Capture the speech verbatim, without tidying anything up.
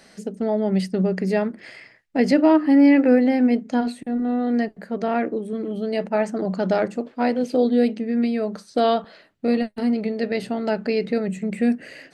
fırsatım olmamıştı, bakacağım. Acaba hani böyle meditasyonu ne kadar uzun uzun yaparsan o kadar çok faydası oluyor gibi mi, yoksa böyle hani günde beş on dakika yetiyor mu? Çünkü